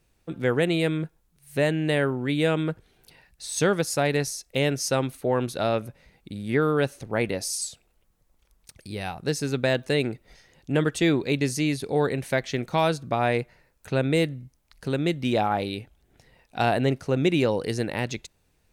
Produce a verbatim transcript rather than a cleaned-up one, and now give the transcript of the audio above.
Verenium, Venereum, cervicitis, and some forms of urethritis. Yeah, this is a bad thing. Number two, a disease or infection caused by chlamyd, chlamydiae. Uh, and then chlamydial is an adjective.